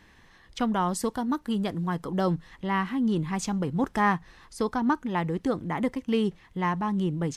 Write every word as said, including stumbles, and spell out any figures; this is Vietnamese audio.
Trong đó, số ca mắc ghi nhận ngoài cộng đồng là hai nghìn hai trăm bảy mươi mốt ca, số ca mắc là đối tượng đã được cách ly là ba nghìn bảy